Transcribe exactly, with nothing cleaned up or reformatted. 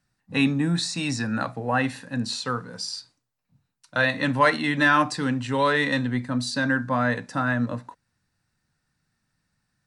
a new season of life and service. I invite you now to enjoy and to become centered by a time of